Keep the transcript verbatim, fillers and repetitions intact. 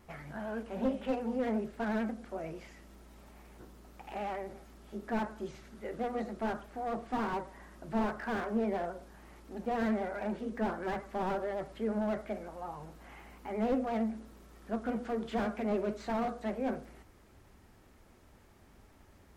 Uh, and he came here and he found a place, and he got these, there was about four or five of our kind, you know, down there, and he got my father and a few more came along. And they went looking for junk, and they would sell it to him.